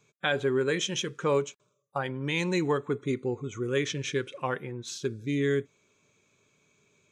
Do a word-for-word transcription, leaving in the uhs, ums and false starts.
As a relationship coach, I mainly work with people whose relationships are in severe